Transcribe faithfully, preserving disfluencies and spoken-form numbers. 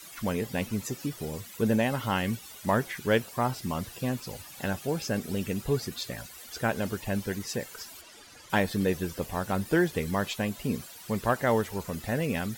twentieth, nineteen sixty-four, with an Anaheim March Red Cross Month cancel and a four cent Lincoln postage stamp, Scott number ten thirty-six. I assume they visit the park on Thursday, March nineteenth, when park hours were from ten a.m.